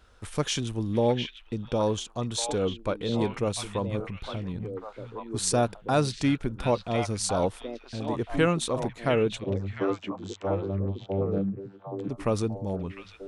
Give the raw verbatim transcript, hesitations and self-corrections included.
Reflections were long indulged undisturbed by any address from her companion, who sat as deep in thought as herself, and the appearance of the carriage was the first to the present moment.